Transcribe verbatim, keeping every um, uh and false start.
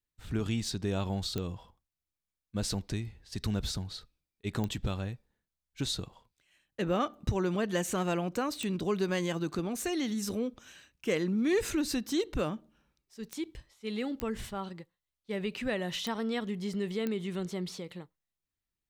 fleurissent des harengs sorts. Ma santé, c'est ton absence. Et quand tu parais, je sors. Eh ben, pour le mois de la Saint-Valentin, c'est une drôle de manière de commencer, les liserons. Quel mufle, ce type! Ce type, c'est Léon-Paul Fargue, qui a vécu à la charnière du dix-neuvième et du vingtième siècle.